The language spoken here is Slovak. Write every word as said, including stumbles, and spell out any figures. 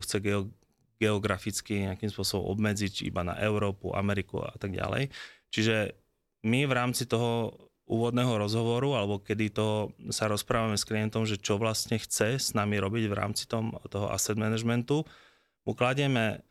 chce geograficky nejakým spôsobom obmedziť iba na Európu, Ameriku a tak ďalej. Čiže my v rámci toho úvodného rozhovoru, alebo kedy to sa rozprávame s klientom, že čo vlastne chce s nami robiť v rámci tom, toho asset managementu, mu kladieme